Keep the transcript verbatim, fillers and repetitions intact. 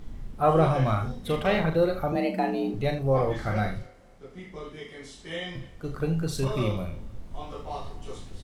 आब्राहामा जथाय हादोर आमेरिकानि डेनवराव थानाय गोख्रों गोसो होयोमोन।